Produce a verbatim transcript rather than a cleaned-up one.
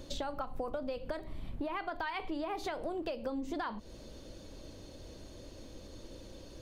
शव का फोटो देखकर यह बताया कि यह शव उनके गुमशुदा